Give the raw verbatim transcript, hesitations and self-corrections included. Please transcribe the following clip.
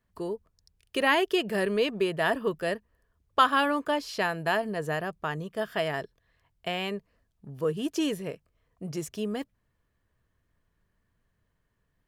کو کرایے کے گھر میں بیدار ہو کر پہاڑوں کا شاندار نظارہ پانے کا خیال عین وہی چیز ہے جس کی میں